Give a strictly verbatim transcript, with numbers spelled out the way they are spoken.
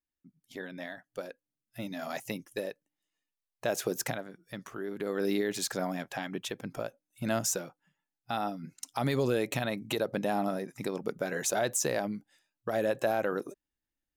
here and there. But, you know, I think that that's what's kind of improved over the years, just because I only have time to chip and putt, you know? So um, I'm able to kind of get up and down, I think, a little bit better. So I'd say I'm right at that, or